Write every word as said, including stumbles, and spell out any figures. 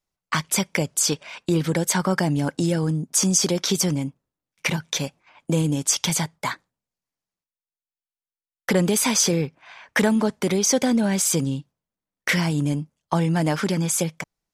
악착같이 일부러 적어가며 이어온 진실의 기조는 그렇게 내내 지켜졌다. 그런데 사실 그런 것들을 쏟아놓았으니 그 아이는 얼마나 후련했을까.